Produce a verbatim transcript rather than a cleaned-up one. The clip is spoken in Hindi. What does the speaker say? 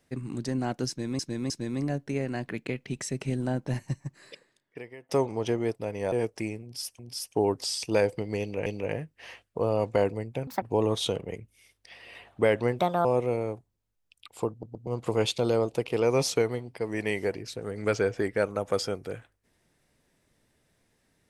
मुझे ना तो स्विमिंग स्विमिंग स्विमिंग आती है, ना क्रिकेट ठीक से खेलना आता है। क्रिकेट तो मुझे भी इतना नहीं आता है। तीन स्पोर्ट्स लाइफ में मेन रहे रहे हैं, बैडमिंटन, फुटबॉल और स्विमिंग। बैडमिंटन और फुटबॉल में प्रोफेशनल लेवल तक खेला था, स्विमिंग कभी नहीं करी। स्विमिंग बस ऐसे ही करना पसंद है।